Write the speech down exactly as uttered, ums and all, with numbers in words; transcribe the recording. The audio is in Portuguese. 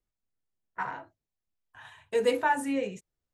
Ah, eu nem fazia isso.